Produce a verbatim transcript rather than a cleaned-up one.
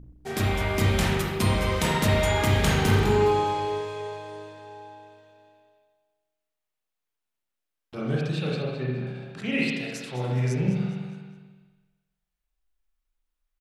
Dann möchte ich euch noch den Predigttext vorlesen.